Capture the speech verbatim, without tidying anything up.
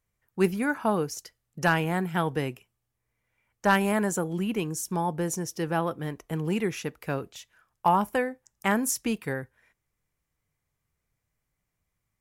with your host, Diane Helbig. Diane is a leading small business development and leadership coach, author, and speaker.